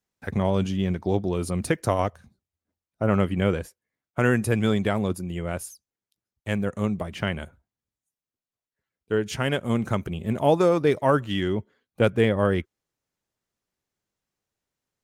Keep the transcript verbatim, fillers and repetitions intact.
technology into globalism. TikTok, I don't know if you know this, one hundred ten million downloads in the U S, and they're owned by China. They're a China-owned company. And although they argue that they are a